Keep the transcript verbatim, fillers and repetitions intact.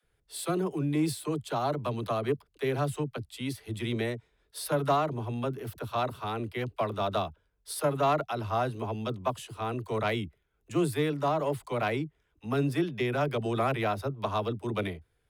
سنہ انیس سو چار بمطابق تیرہ سو پچیس ہجری میں سردار محمد افتخار خان کے پڑدادا سردار الحاج محمد بخش خان کورائی جو ذیلدار آف کورائی منزل ڈیرہ گبولاں ریاست بہاولپور بنے.